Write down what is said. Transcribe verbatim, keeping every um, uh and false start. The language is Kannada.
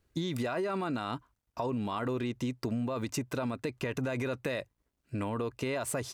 ಈ ವ್ಯಾಯಾಮನ ಅವ್ನ್ ಮಾಡೋ ರೀತಿ ತುಂಬಾ ವಿಚಿತ್ರ ಮತ್ತೆ ಕೆಟ್ದಾಗಿರತ್ತೆ, ನೋಡೋಕೇ ಅಸಹ್ಯ.